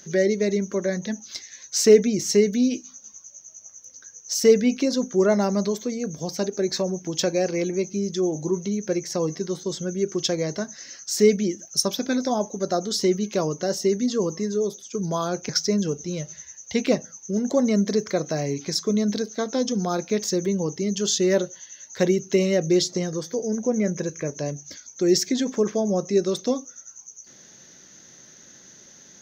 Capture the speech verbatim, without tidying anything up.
Very very important है। सेबी सेबी सेबी के जो पूरा नाम है दोस्तों, ये बहुत सारी परीक्षाओं में पूछा गया। रेलवे की जो ग्रुप डी परीक्षा हुई थी दोस्तों, उसमें भी ये पूछा गया था। सेबी, सबसे पहले तो आपको बता दूं सेबी क्या होता है। सेबी जो होती है, जो जो मार्केट एक्सचेंज होती हैं, ठीक है, उनको नियंत्रित करता है। किसको नियंत्रित करता है? जो मार्केट सेविंग होती हैं, जो शेयर खरीदते हैं या बेचते हैं दोस्तों, उनको नियंत्रित करता है। तो इसकी जो फुल फॉर्म होती है दोस्तों,